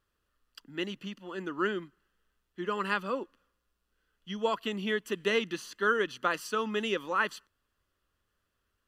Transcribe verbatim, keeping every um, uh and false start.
many people in the room who don't have hope. You walk in here today discouraged by so many of life's